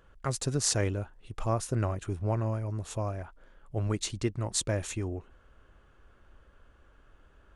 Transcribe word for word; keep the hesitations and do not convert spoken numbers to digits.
As to the sailor, he passed the night with one eye on the fire, on which he did not spare fuel.